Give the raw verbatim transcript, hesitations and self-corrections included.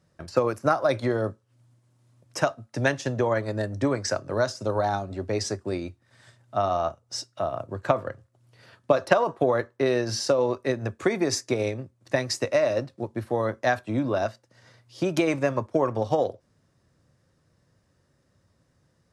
So it's not like you're te- dimension dooring and then doing something. The rest of the round, you're basically uh, uh, recovering. But teleport is, so in the previous game, thanks to Ed, before after you left, he gave them a portable hole.